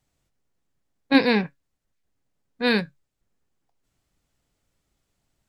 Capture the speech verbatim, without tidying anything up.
อืมอืมอืม